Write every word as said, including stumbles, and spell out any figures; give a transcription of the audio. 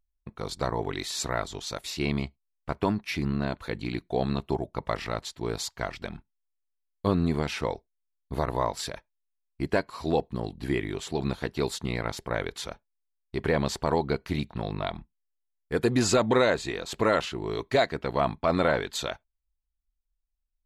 Здоровались сразу со всеми, потом чинно обходили комнату, рукопожатствуя с каждым. Он не вошел, ворвался. И так хлопнул дверью, словно хотел с ней расправиться. И прямо с порога крикнул нам: «Это безобразие! Спрашиваю, как это вам понравится?»